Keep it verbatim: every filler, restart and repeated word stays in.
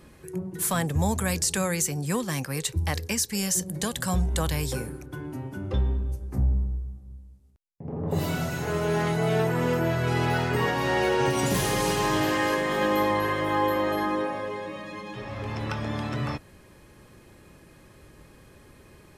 Find more great stories in your language at s b s dot com dot a u.